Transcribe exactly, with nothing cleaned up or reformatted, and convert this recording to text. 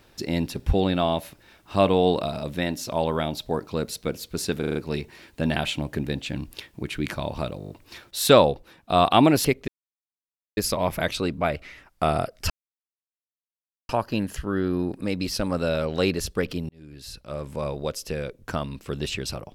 into pulling off huddle uh, events all around Sport Clips, but specifically the national convention, which we call Huddle. So uh, I'm going to kick this off actually by uh, t- talking through maybe some of the latest breaking news of uh, what's to come for this year's Huddle.